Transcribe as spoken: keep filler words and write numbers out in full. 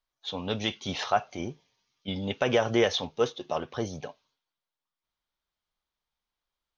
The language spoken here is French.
Son objectif raté, il n'est pas gardé à son poste par le président.